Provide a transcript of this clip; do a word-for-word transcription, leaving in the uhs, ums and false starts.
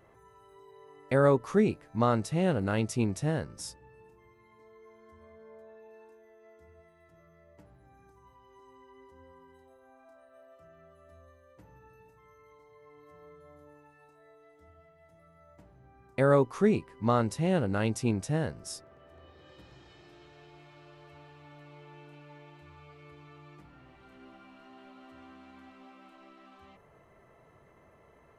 Arrow Creek, Montana, nineteen tens. Arrow Creek, Montana, nineteen tens.